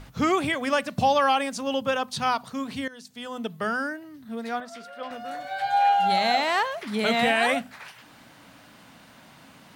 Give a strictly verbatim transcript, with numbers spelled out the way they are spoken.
Who here, we like to poll our audience a little bit up top. Who here is feeling the burn? Who in the audience is feeling the burn? Yeah, yeah. Okay.